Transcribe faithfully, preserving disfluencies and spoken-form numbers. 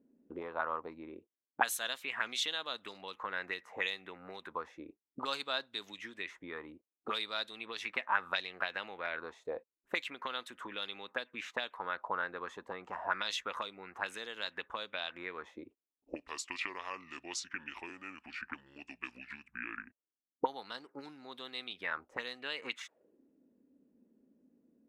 قرار بگیری. از طرفی همیشه نباید دنبال کننده ترند و مد باشی. گاهی باید به وجودش بیاری. گاهی باید اونی باشی که اولین قدمو برداشته. فکر میکنم تو طولانی مدت بیشتر کمک کننده باشه تا اینکه همش بخوای منتظر رد پای بقیه باشی. خب پس تو چرا هر لباسی که میخوای نمیپوشی که مدو به وجود بیاری؟ بابا من اون مدو نمیگم. ترندهای اج...